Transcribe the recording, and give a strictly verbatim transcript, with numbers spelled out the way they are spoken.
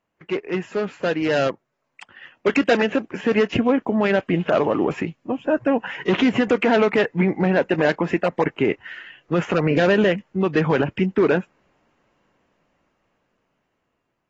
Que eso estaría... Porque también se, sería chivo el cómo era pintado o algo así. No sé, tengo... es que siento que es algo que, imagínate, me da cosita porque nuestra amiga Belén nos dejó las pinturas.